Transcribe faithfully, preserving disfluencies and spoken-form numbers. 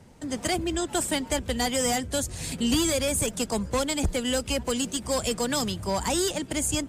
De tres minutos frente al plenario de altos líderes que componen este bloque político económico. Ahí el presidente